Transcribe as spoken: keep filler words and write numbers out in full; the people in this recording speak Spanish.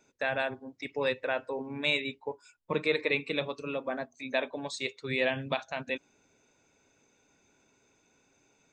necesitar algún tipo de trato médico, porque creen que los otros los van a tildar como si estuvieran bastante